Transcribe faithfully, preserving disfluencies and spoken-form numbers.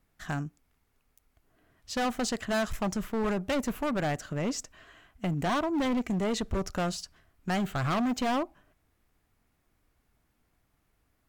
gaan. Zelf was ik graag van tevoren beter voorbereid geweest en daarom deel ik in deze podcast mijn verhaal met jou